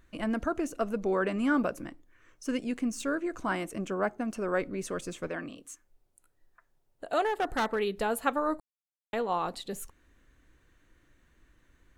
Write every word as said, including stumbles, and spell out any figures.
and the purpose of the board and the ombudsman, so that you can serve your clients and direct them to the right resources for their needs. The owner of a property does have a requirement by law to disclose